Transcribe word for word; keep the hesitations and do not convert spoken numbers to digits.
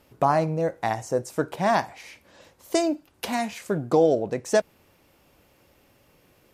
buying their assets for cash. Think cash for gold, except